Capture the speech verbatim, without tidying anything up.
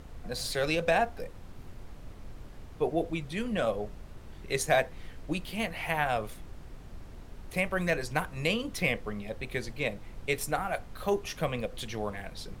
necessarily a bad thing. But what we do know is that we can't have tampering that is not name tampering yet, because again, it's not a coach coming up to Jordan Addison.